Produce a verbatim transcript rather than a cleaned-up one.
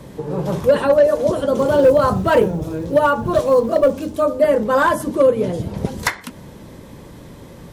waxa weeye quruxda badan leh waa bari waa burco gobolkii tog dheer balaasu ka hor yaala